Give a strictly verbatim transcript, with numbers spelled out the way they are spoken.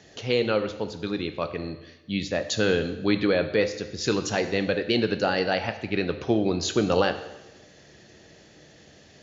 care, no responsibility, if I can use that term. We do our best to facilitate them, but at the end of the day, they have to get in the pool and swim the lap.